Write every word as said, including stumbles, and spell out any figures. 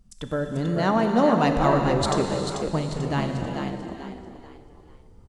Mister Bergman, now I know where my power goes to, pointing to the dynamo.